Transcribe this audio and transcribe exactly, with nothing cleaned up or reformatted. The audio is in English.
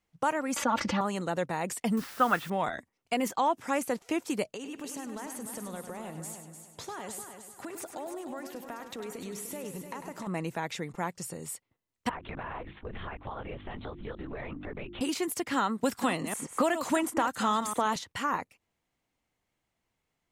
buttery soft Italian leather bags, and so much more. And is all priced at fifty to eighty percent less than similar brands. Plus, Quince only works with factories that use safe and ethical manufacturing practices. Pack your bags with high-quality essentials you'll be wearing for vacations to come with Quince. Go to quince dot com slash pack